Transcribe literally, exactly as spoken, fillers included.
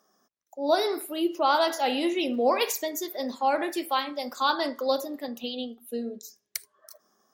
Gluten-free products are usually more expensive and harder to find than common gluten-containing foods.